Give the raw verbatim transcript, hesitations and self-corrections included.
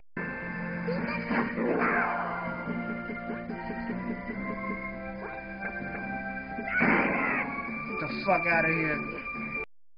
Get the fuck out of here.